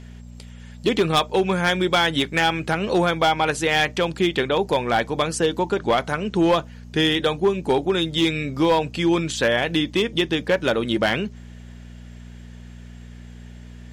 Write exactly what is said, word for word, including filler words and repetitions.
Với trường hợp U hai mươi ba Việt Nam thắng U hai mươi ba Malaysia trong khi trận đấu còn lại của bảng C có kết quả thắng thua, thì đoàn quân của huấn luyện viên Goong Ki-un sẽ đi tiếp với tư cách là đội nhì bảng.